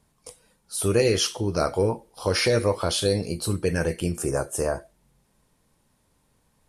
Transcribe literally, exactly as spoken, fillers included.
Zure esku dago Joxe Rojasen itzulpenarekin fidatzea.